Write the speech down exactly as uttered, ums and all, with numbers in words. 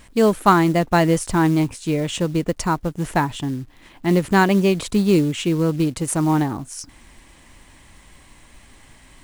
You'll find that by this time next year she'll be the top of the fashion, and if not engaged to you, she will be to someone else.